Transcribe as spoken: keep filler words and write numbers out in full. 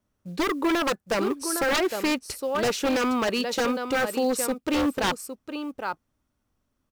दुर्गुणवत्तं सोय fit लशुनं मरीचं tofu supreme प्राप्त